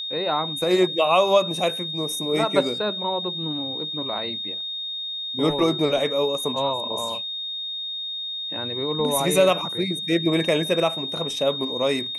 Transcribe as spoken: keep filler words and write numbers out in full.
ايه يا عم؟ سيد معوض مش عارف ابنه اسمه لا ايه بس كده. سيد معوض ابنه ابنه لعيب يعني. بيقولوا هو ابنه لعيب قوي اصلا مش اه في اه مصر. يعني بيقولوا بس في سيد عيل عبد الحفيظ، في ابنه بيقول لك كان لسه بيلعب في منتخب الشباب من قريب